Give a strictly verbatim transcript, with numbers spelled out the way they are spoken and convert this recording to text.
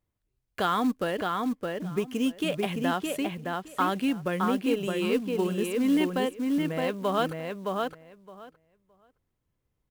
کام پر کام پر بکری کے اہداف سے آگے بڑھنے کے لیے بونس ملنے پر میں بہت بہت